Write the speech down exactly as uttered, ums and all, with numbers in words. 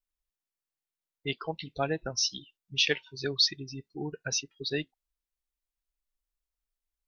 Et quand il parlait ainsi, Michel faisait hausser les épaules assez prosaïquement.